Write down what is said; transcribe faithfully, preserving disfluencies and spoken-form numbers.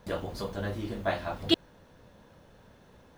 เดี๋ยวผมส่งเจ้าหน้าที่ขึ้นไปครับ